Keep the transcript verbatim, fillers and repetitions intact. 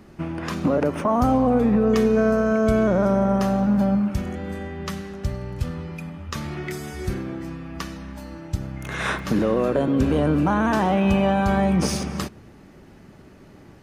But if I were your love, Lord, unveil my eyes